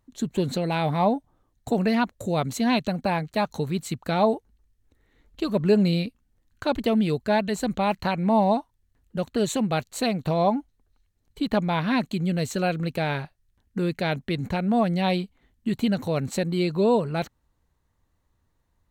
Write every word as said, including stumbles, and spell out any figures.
ชุมชนชาวลาวเฮาคงได้รับความเสียหายต่างๆจากโควิด สิบเก้า เกี่ยวกับเรื่องนี้ข้าพเจ้ามีโอกาสได้สัมภาษณ์ท่านหมอดร.สมบัติแสงทองที่ทำมาหากินอยู่ในสหรัฐอเมริกาโดยการเป็นท่านหมอใหญ่อยู่ที่นครซานดิเอโกรัฐ